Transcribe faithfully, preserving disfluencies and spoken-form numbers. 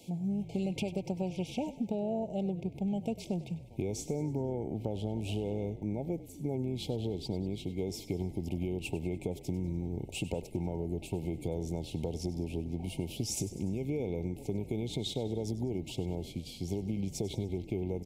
To dlaczego towarzyszę? Bo lubię pomagać ludziom. Jestem, bo uważam, że nawet najmniejsza rzecz, najmniejszy gest w kierunku drugiego człowieka, w tym przypadku małego człowieka, znaczy bardzo dużo. Gdybyśmy wszyscy niewiele, to niekoniecznie trzeba od razu góry przenosić, zrobili coś niewielkiego dla